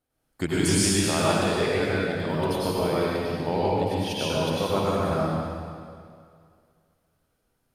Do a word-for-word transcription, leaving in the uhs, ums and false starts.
Gedöns die Seite der Ecke in Autos vorbei, die morgen nicht staunend vorankamen.